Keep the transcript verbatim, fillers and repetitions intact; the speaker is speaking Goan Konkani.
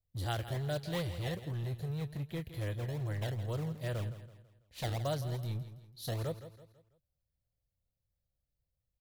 झारखंडांतले हेर उल्लेखनीय क्रिकेट खेळगडे म्हणल्यार वरुण एरन, शाहबाज नदीम, सौरभ